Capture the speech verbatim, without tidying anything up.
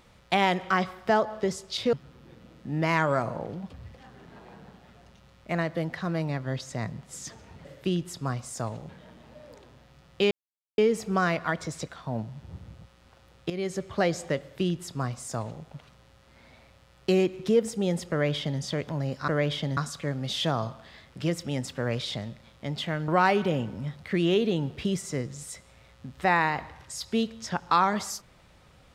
And I felt this chill marrow. And I've been coming ever since. It feeds my soul. It is my artistic home. It is a place that feeds my soul. It gives me inspiration, and certainly inspiration. Oscar Micheaux gives me inspiration in terms of writing, creating pieces that speak to our